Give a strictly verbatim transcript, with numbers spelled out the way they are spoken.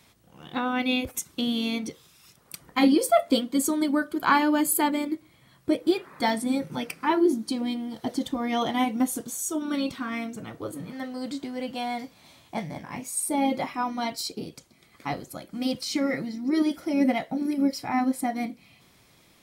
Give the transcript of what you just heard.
on it, and I used to think this only worked with i O S seven, but it doesn't. Like, I was doing a tutorial and I had messed up so many times and I wasn't in the mood to do it again, and then I said how much it, I was like, made sure it was really clear that it only works for i O S seven,